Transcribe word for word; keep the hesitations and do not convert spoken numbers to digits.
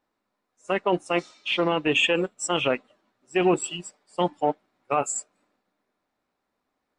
cinquante-cinq chemin des Chênes Saint-Jacques, zéro six, cent trente Grasse